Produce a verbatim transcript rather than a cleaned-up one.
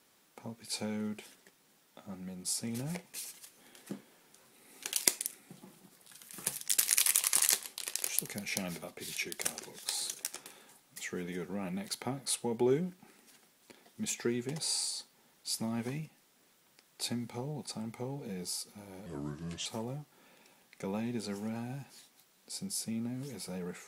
Palpitoad and Minccino. Just look how shiny that Pikachu card looks. That's really good. Right, next pack, Swablu, Misdreavus, Snivy, Timpole, or Timepole is uh, a reverse hollow, Gallade is a rare, Cinccino is a ref